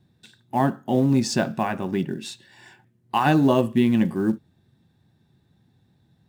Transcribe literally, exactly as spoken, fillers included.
aren't only set by the leaders. I love being in a group